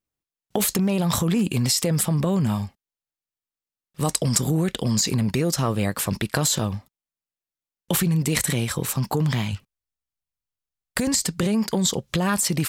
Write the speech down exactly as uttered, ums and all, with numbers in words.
Of de melancholie in de stem van Bono? Wat ontroert ons in een beeldhouwwerk van Picasso? Of in een dichtregel van Komrij? Kunst brengt ons op plaatsen die